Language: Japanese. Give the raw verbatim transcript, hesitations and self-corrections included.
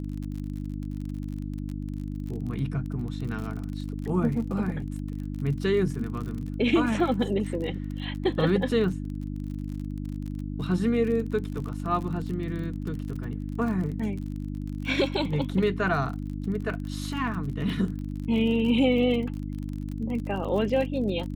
こう、まあ、威嚇もしながらちょっとおいおいっつってめっちゃ言うんですよねバドミントン。えそうなんですね。めっちゃ言うんです。始める時とかサーブ始める時とかにおい、はい、で決めたら決めたらシャーみたいな。へえ。なんかお上品にやっ